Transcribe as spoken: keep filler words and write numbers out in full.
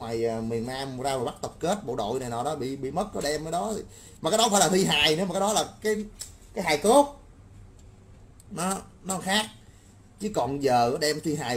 ngoài miền Nam ra mà bắt tập kết bộ đội này nọ đó bị bị mất có đem cái đó, mà cái đó không phải là thi hài nữa mà cái đó là cái cái hài cốt, nó nó khác, chứ còn giờ đem thi hài